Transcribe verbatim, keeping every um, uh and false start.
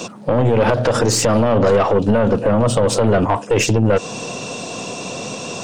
Ona görə hətta xristianlar da, yahudilər də Peyğəmbər sallallahu əleyhi və səlləm haqqında eşidiblər.